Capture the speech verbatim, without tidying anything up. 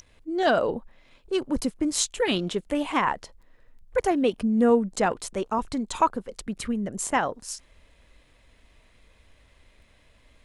No, it would have been strange if they had, but I make no doubt they often talk of it between themselves.